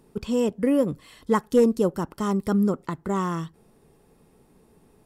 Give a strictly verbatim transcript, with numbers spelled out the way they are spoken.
เทศเรื่องหลักเกณฑ์เกี่ยวกับการกำหนดอัตรา